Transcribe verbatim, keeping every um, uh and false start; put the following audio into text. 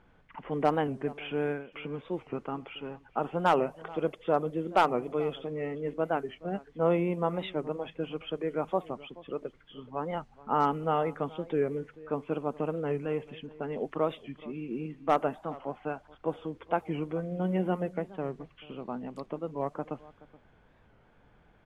fundamenty przy przemysłówce, tam przy arsenale, które trzeba będzie zbadać, bo jeszcze nie, nie zbadaliśmy. No i mamy świadomość też, że przebiega fosa przez środek skrzyżowania, a no i konsultujemy z konserwatorem, na ile jesteśmy w stanie uprościć i, i zbadać tą fosę w sposób taki, żeby no nie zamykać całego skrzyżowania, bo to by była katastrofa.